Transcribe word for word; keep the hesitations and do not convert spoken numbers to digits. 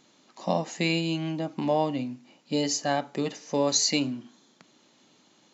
Coffee in the morning is a beautiful thing.